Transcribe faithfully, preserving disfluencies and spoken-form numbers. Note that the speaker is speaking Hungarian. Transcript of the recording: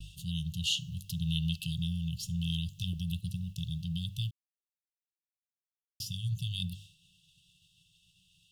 forintos, mit tudom én, mikor vannak fölmérettek, de gyakorlatilag utána dobálták. Szerintem egy